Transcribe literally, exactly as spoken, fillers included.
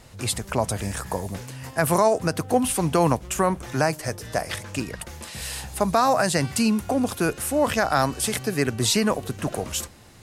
is de klad erin gekomen. En vooral met de komst van Donald Trump lijkt het tij gekeerd. Van Baal en zijn team kondigden vorig jaar aan zich te willen bezinnen op de toekomst.